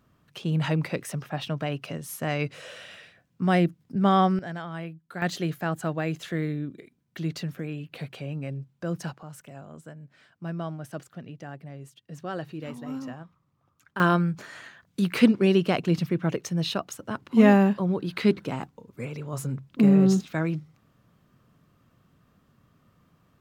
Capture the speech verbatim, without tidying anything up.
keen home cooks and professional bakers. So my mum and I gradually felt our way through gluten-free cooking and built up our skills. And my mum was subsequently diagnosed as well a few days oh, wow. later. Um, you couldn't really get gluten-free products in the shops at that point. Yeah. And what you could get really wasn't good. Mm. Very